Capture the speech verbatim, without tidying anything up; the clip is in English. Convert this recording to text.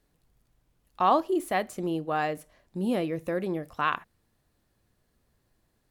All he said to me was, "Mia, you're third in your class."